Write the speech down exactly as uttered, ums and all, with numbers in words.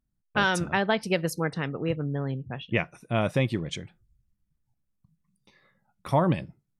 But, um, uh, I'd like to give this more time, but we have a million questions. Yeah. Uh, thank you, Richard. Carmen